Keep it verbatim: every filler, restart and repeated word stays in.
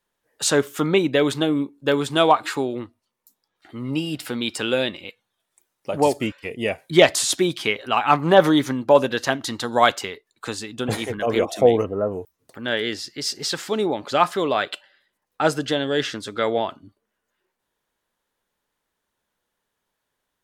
So for me, there was no there was no actual need for me to learn it. Like well, to speak it, yeah. Yeah, to speak it. Like I've never even bothered attempting to write it because it doesn't even appeal to me. A whole other level. But no, it is. It's it's a funny one because I feel like as the generations will go on,